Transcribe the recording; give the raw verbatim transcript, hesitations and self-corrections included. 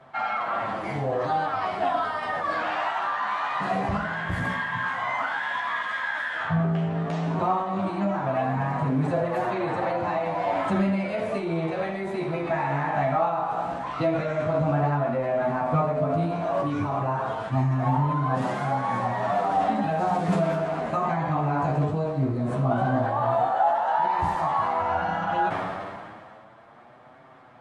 ก็เมื่อกี้ก็ผ่านไปแล้วนะฮะถึงจะเป็นนักบินจะเป็นไทยจะเป็นใน เอฟ ซี จะเป็นมิวสิกมีแปดนะแต่ก็ยังเป็นคนธรรมดาเหมือนเดิมนะครับก็เป็นคนที่มีความรักนะฮะมีความรักแล้วก็เป็นคนต้องการความรักจากทุกคนอยู่อย่างสม่ำเสมอ